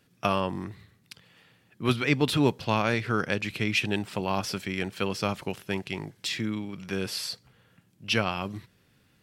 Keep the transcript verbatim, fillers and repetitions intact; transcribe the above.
um, was able to apply her education in philosophy and philosophical thinking to this job.